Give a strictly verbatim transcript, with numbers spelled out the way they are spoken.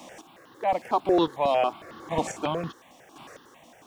Got a couple of uh, little stones